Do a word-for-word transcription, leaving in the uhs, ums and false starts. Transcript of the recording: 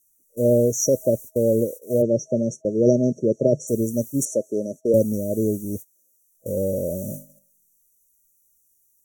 sokaktól olvastam ezt a véleményt, hogy a Track Series-nek vissza kéne térni a régi